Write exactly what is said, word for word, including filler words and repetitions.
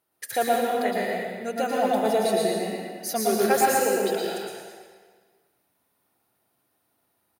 extrêmement montagneux, notamment en troisième semaine, semble tracé pour le pirate.